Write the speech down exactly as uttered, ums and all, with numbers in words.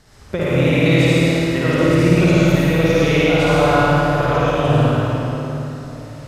pendientes de los distintos aspectos que hasta ahora correspondan.